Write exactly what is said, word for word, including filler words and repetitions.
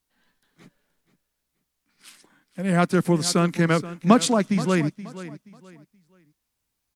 And they're out there before the sun came up, much like these ladies.